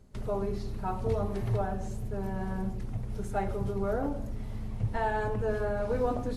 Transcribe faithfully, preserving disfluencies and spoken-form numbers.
Polish couple on request uh, to cycle the world, and uh, we want to